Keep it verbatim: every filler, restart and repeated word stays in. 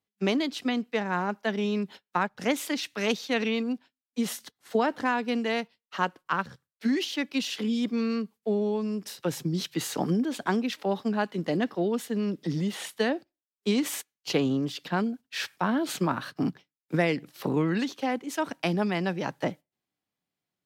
Managementberaterin, war Pressesprecherin, ist Vortragende, hat acht Bücher geschrieben und was mich besonders angesprochen hat in deiner großen Liste ist, Change kann Spaß machen, weil Fröhlichkeit ist auch einer meiner Werte.